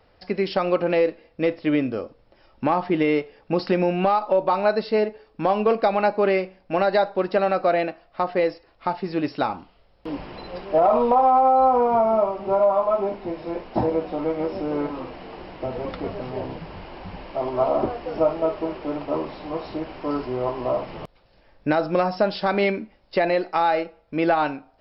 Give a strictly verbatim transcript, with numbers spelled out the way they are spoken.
সাংস্কৃতিক সংগঠনের নেতৃবৃন্দ। মাহফিলে মুসলিম উম্মাহ ও বাংলাদেশের মঙ্গল কামনা করে মোনাজাত পরিচালনা করেন হাফেজ হাফিজুল ইসলাম। আল্লাহ যারা আমাদেরকে ছেড়ে চলে গেছে তাদেরকে তুমি আল্লাহ জান্নাতুল ফেরদাউস নসিব করে দিও আল্লাহ। Nazmul Hasan Shamim, channel I, Milan.